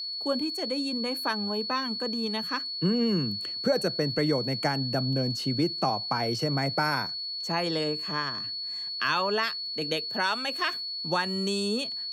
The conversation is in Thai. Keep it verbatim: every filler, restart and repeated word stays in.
ควรที่จะได้ยินได้ฟังไว้บ้างก็ดีนะคะอืมเพื่อจะเป็นประโยชน์ในการดำเนินชีวิตต่อไปใช่ไหมป้าใช่เลยค่ะเอาละเด็กๆพร้อมไหมคะวันนี้